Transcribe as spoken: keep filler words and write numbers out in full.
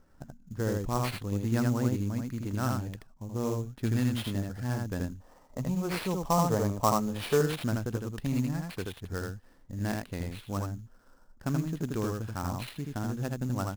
Very possibly the young lady might be denied, although to him she never had been, and he was still pondering upon the surest method of obtaining access to her in that case when, coming to the door of the house, he found it had been left